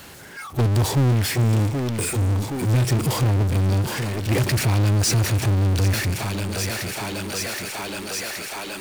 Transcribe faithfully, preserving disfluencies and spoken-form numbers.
والدخول في الذات الأخرى ربما لأقف على مسافة من ضيفي.